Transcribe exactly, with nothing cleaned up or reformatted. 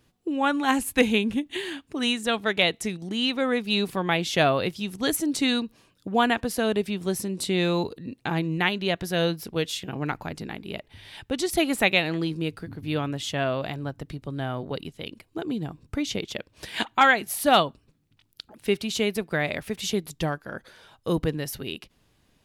One last thing, please don't forget to leave a review for my show. If you've listened to one episode, if you've listened to uh, ninety episodes, which, you know, we're not quite to ninety yet, but just take a second and leave me a quick review on the show and let the people know what you think. Let me know. Appreciate you. All right. So Fifty Shades of Grey, or Fifty Shades Darker, opened this week.